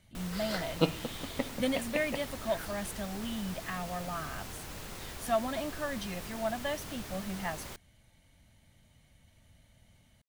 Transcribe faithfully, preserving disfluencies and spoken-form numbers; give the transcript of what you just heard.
manage, then it's very difficult for us to lead our lives. So I want to encourage you, if you're one of those people who has